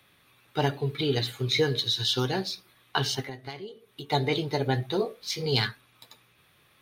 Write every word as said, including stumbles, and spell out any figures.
Per a complir les funcions assessores, el secretari i també l'interventor si n'hi ha.